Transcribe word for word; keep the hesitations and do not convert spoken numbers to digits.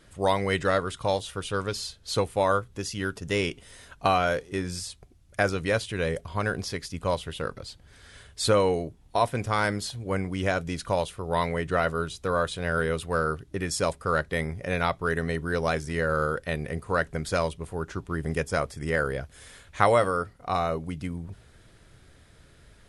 wrong way drivers calls for service so far this year to date uh, is, as of yesterday, one hundred sixty calls for service. So oftentimes when we have these calls for wrong way drivers, there are scenarios where it is self-correcting and an operator may realize the error and, and correct themselves before a trooper even gets out to the area. However, uh, we do